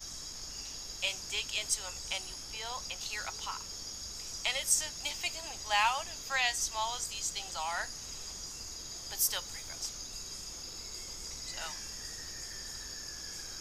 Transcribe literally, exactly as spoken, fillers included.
and dig into them, and you feel and hear a pop. And it's significantly loud for as small as these things are, but still pretty gross. So,